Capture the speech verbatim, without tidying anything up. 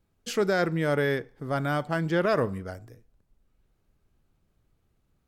رو در میاره و نه پنجره رو میبنده.